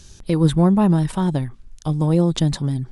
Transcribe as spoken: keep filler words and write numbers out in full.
It was worn by my father, a loyal gentleman